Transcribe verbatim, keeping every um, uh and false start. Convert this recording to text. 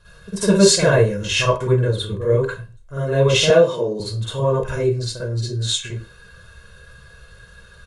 The tip of the sky and the shop windows were broken, and there were shell holes and torn up paving stones in the street.